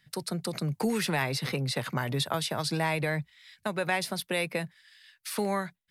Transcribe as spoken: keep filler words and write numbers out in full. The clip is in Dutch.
tot een, tot een koerswijziging, zeg maar. Dus als je als leider, nou bij wijze van spreken, voor